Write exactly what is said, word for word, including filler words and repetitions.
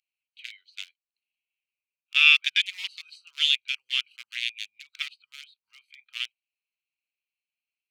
to your site. Um, and then you also, this is a really good one for bringing in new customers, roofing con